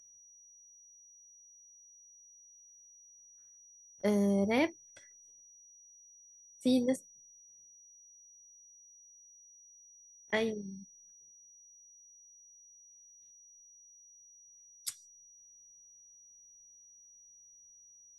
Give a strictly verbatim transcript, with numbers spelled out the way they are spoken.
آه راب. في ناس. ايوه.